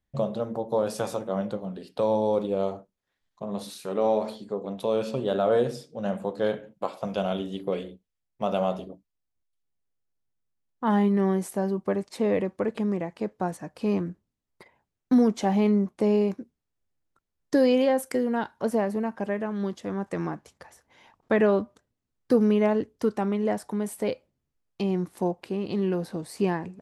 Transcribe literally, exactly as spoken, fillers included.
encontré un poco ese acercamiento con la historia, con lo sociológico, con todo eso, y a la vez un enfoque bastante analítico y matemático. Ay, no, está súper chévere porque mira qué pasa que mucha gente, tú dirías que es una, o sea, es una carrera mucho de matemáticas, pero tú mira, tú también le das como este enfoque en lo social.